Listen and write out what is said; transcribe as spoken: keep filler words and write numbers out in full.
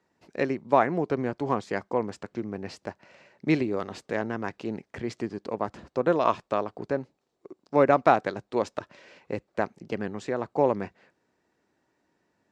Eli vain muutamia tuhansia kolmestakymmenestä miljoonasta, ja nämäkin kristityt ovat todella ahtaalla, kuten voidaan päätellä tuosta, että Jemen on siellä kolme